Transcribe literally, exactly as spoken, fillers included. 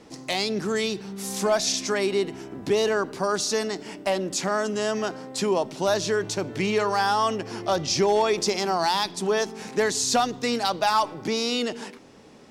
angry, frustrated, bitter person and turn them to a pleasure to be around, a joy to interact with. There's something about being